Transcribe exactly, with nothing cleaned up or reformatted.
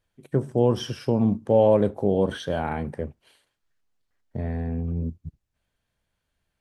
che forse sono un po' le corse anche. Ehm,